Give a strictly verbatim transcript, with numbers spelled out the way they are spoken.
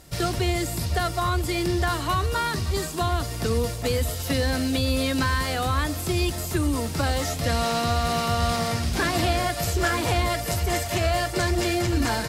Du bist der Wahnsinn, der Hammer ist wahr. Du bist für mich mein einzig Superstar. Mein Herz, mein Herz, das hört man nimmer.